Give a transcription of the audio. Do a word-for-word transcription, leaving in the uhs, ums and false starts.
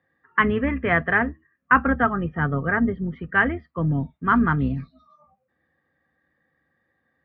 A nivel teatral, ha protagonizado grandes musicales como "Mamma Mia!